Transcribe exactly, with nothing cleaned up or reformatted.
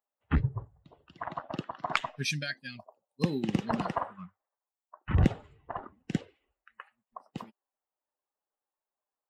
Push him back down. Whoa, hold on, hold on.